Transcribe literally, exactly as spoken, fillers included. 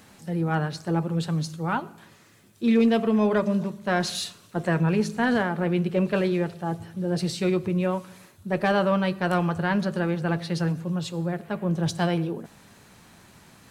derivades de la progressió menstrual i, lluny de promoure conductes paternalistes, reivindiquem que la llibertat de decisió i opinió de cada dona i cada home trans a través de l'accés a la informació oberta, contrastada i lliure.